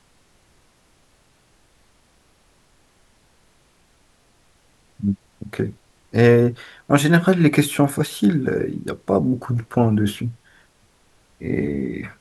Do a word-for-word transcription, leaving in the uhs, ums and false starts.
Ok. Et en général, les questions faciles, euh, il n'y a pas beaucoup de points dessus. Et